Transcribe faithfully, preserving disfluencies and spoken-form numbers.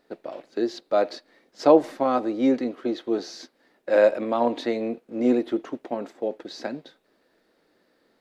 about this, but so far the yield increase was uh, amounting nearly to two point four percent.